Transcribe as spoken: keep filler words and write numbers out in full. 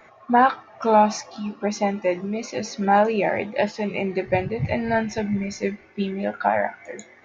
McCloskey presented Missus Maillard as an independent and non-submissive female character.